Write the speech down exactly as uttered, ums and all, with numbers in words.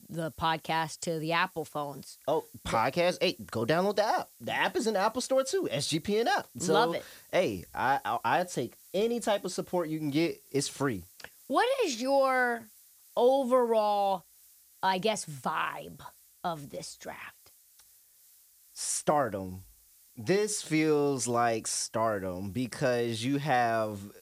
the podcast to the Apple phones. Oh, podcast? Hey, go download the app. The app is in the Apple Store too. S G P N app. So, love it. Hey, I, I I take any type of support you can get. It's free. What is your overall, I guess, vibe of this draft? Stardom. This feels like stardom because you have